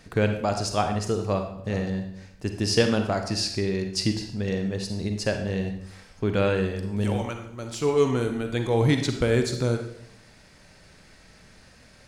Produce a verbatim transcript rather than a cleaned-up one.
kører den bare til stregen i stedet for. Øh, det, det ser man faktisk øh, tit med, med sådan interne rytter. Øh, men jo, man, man så jo med, med, den går helt tilbage til da